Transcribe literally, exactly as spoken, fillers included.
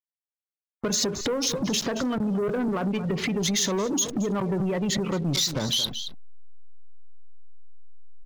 Per sectors destaquen la millora en l'àmbit de fires i salons i en el de diaris i revistes.